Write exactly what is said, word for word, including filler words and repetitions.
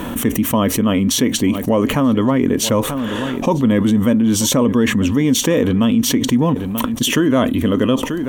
fifty-five to nineteen sixty, while the calendar righted itself, Hogmanay was invented as the celebration was reinstated in nineteen sixty-one. It's true that, you can look it up.